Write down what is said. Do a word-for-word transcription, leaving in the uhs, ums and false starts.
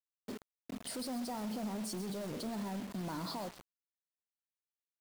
出现这样的片房奇迹之后，我真的还蛮好奇。